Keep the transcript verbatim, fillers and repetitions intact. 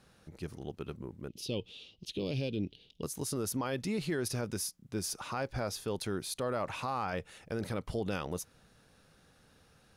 give a little bit of movement. So let's go ahead and let's listen to this. My idea here is to have this this high pass filter start out high and then kind of pull down. Let's